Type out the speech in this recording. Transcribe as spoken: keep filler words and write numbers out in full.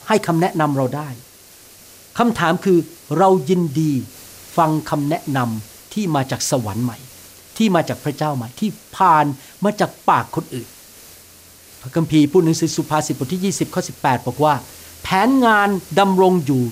ให้คำแนะนำเราได้คำถามคือเรายินดีฟังคำแนะนำที่มาจากสวรรค์ใหม่ที่มาจากพระเจ้าใหม่ที่ผ่านมาจากปากคนอื่นพระคัมภีร์พูดหนังสือสุภาษิตบทที่ยี่สิบข้อสิบแปดบอกว่าแผนงานดำรงอยู่